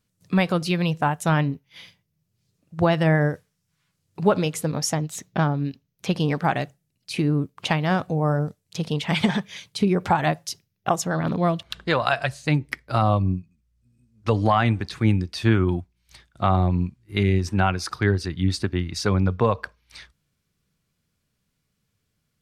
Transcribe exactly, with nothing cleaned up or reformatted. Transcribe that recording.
Michael, do you have any thoughts on whether, what makes the most sense, um, taking your product to China or taking China to your product elsewhere around the world? Yeah, well, I, I think um, the line between the two um, is not as clear as it used to be. So in the book,